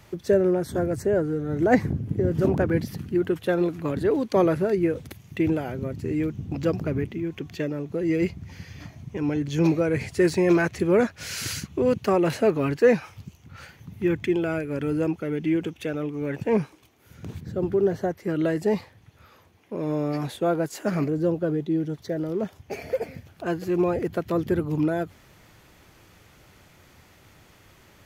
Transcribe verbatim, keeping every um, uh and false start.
YouTube च्यानलमा स्वागत छ हजुरहरुलाई। यो जम्का भेट युट्युब च्यानल घर चाहिँ उ तल छ। यो टिन लगाएको घर चाहिँ यो जम्का भेट युट्युब च्यानलको यही यहाँ मैले जुम गरेर खिचेछु। यहाँ माथिबाट उ तल छ घर चाहिँ यो टिन लगाएको घर हो जम्का भेट युट्युब च्यानलको घर चाहिँ। सम्पूर्ण साथीहरुलाई चाहिँ स्वागत छ हाम्रो जम्का भेट युट्युब च्यानलमा। आज चाहिँ म यता तलतिर घुम्न